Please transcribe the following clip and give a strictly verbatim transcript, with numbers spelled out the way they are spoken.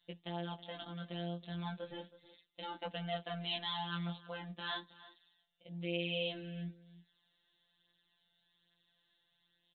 si te da la opción o no te da la opción, ¿no? Entonces tenemos que aprender también a darnos cuenta de